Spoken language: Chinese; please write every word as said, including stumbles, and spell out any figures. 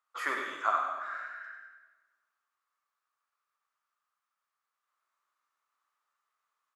去了一趟。